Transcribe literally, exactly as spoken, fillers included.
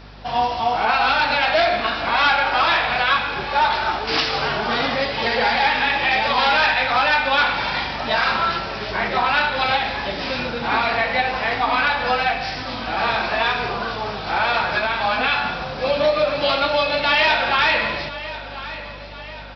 เอาเอาเออขนาดดึงอ่าเรียบร้อยขนาดก็ใหญ่ๆไอ้ไอ้ตัวเลยไอ้ตัวละตัวยาวไอ้ตัวละตัวเลยอ่าใหญ่ๆไอ้ตัวละตัวเลยอ่านะครับอ่านะครับก่อนนะดูดูดูข้างบนข้างบนบันไดอ่ะบันได